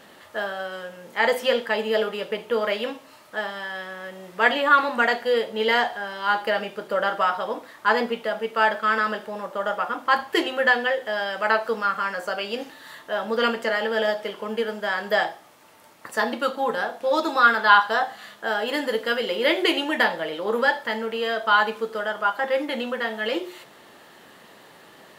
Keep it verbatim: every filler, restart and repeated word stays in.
அரசியல் கைதிகளுடைய பெற்றோரையும் வள்ளிகாமம் வடக்கு நில ஆக்கிரமிப்பு தொடர்பாகவும் அதன் பிட்ட பிற்பாடு காணாமல் போனோர் தொடர்பாகவும் பத்து நிமிடங்கள் வடக்கு மாகாண சபையின் முதலமைச்சர் அலுவலகத்தில் கொண்டிருந்த அந்த சந்திப்பு கூட போதுமானதாக இருந்திருக்கவில்லை. இரண்டு நிமிடங்களில் ஒருவர் தன்னுடைய பாதிப்பு தொடர்பாக ரெண்டு நிமிடங்களில்